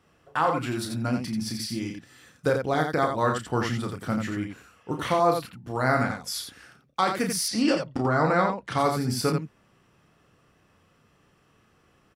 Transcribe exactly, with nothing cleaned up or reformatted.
outages in nineteen sixty-eight that blacked out large portions of the country or caused brownouts. I could see a brownout causing some